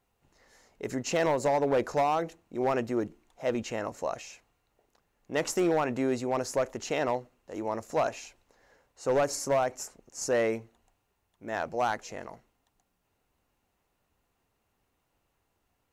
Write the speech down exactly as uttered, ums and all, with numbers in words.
If your channel is all the way clogged, you want to do a heavy channel flush. Next thing you want to do is you want to select the channel that you want to flush. So let's select, let's say, matte black channel.